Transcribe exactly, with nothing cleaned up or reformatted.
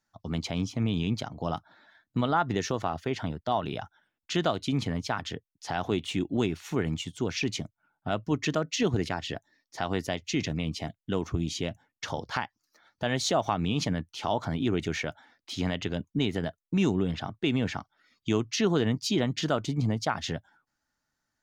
我们前一前面已经讲过了。那么拉比的说法非常有道理啊，知道金钱的价值才会去为富人去做事情，而不知道智慧的价值才会在智者面前露出一些丑态。但是笑话明显的调侃的意味就是体现在这个内在的谬论上、悖谬上。有智慧的人既然知道金钱的价值，